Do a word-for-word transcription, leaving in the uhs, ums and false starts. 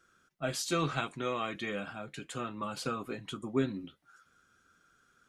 I still have no idea how to turn myself into the wind.